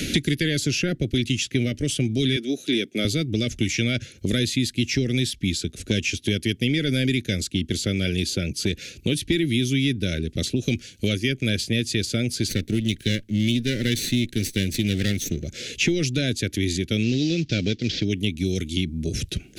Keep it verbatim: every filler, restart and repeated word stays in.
Секретаря США по политическим вопросам более двух лет назад была включена в российский черный список в качестве ответной меры на американские персональные санкции. Но теперь визу ей дали, по слухам, в ответ на снятие санкций сотрудника МИДа России Константина Воронцова. Чего ждать от визита Нуланд? Об этом сегодня Георгий Бофт.